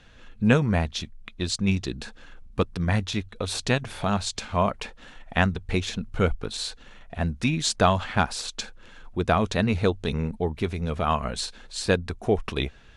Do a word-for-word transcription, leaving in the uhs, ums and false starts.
No magic is needed but the magic of steadfast heart and the patient purpose, and these thou hast, without any helping or giving of ours, said the courtly